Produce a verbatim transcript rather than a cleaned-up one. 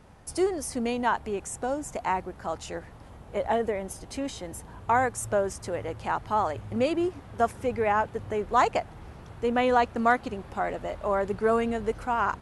Students who may not be exposed to agriculture at other institutions are exposed to it at Cal Poly. And maybe they'll figure out that they like it. They may like the marketing part of it or the growing of the crop.